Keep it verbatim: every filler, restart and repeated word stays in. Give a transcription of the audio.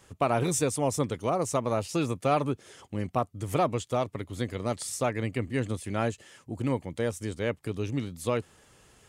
Para a recepção ao Santa Clara, sábado às seis da tarde, um empate deverá bastar para que os encarnados se sagrem campeões nacionais, o que não acontece desde a época dois mil e dezoito.